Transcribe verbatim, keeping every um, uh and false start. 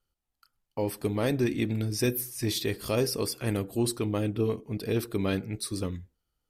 Auf Gemeindeebene setzt sich der Kreis aus einer Großgemeinde und elf Gemeinden zusammen.